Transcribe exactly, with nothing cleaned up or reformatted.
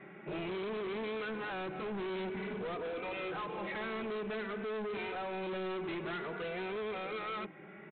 أمهاتهم وأولو الأرحام بعضهم أولى ببعض